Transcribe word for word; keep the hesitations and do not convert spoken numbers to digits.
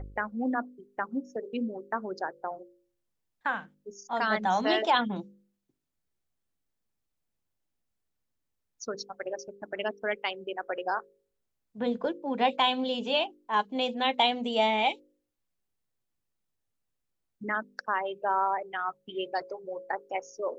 खाता हूँ ना पीता हूँ फिर भी मोटा हो जाता हूँ। हाँ, और इसका बताओ मैं आंसर क्या हूँ? सोचना पड़ेगा, सोचना पड़ेगा, थोड़ा टाइम देना पड़ेगा। बिल्कुल पूरा टाइम लीजिए, आपने इतना टाइम दिया है। ना खाएगा ना पिएगा तो मोटा कैसे हो?